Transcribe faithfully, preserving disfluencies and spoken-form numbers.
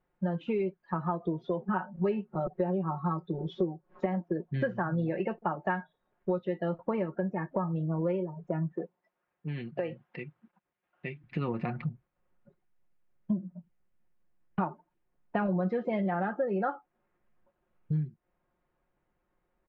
能去好好读书的话，为何不要去好好读书？这样子至少你有一个保障，嗯、我觉得会有更加光明的未来。这样子，嗯，对对对，这个我赞同。嗯，好，那我们就先聊到这里咯。嗯。